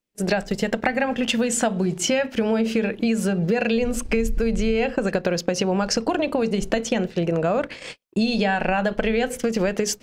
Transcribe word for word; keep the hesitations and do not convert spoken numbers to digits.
Здравствуйте, это программа «Ключевые события», прямой эфир из берлинской студии «Эхо», за которую спасибо Максу Курникову. Здесь Татьяна Фельгенгауэр, и я рада приветствовать в этой